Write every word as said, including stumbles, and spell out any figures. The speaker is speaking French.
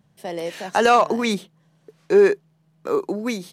fallait faire. Alors oui, euh, euh, oui.